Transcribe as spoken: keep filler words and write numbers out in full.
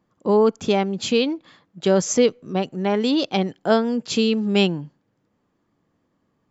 O Thiam Chin Joseph McNally and Ng Chee Meng